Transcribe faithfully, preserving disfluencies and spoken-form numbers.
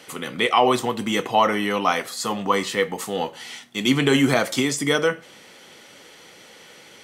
for them. They always want to be a part of your life, some way, shape, or form. And even though you have kids together,